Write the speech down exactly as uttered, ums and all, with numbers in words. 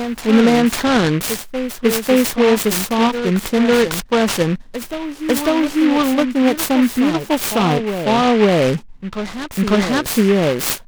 When the man turns, his face, his face wears a soft and tender expression, as though he, as though he were looking at some beautiful sight far away. And perhaps, and perhaps he is.